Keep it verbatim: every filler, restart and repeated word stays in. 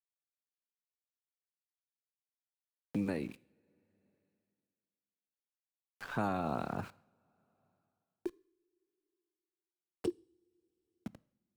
नहीं। हाँ।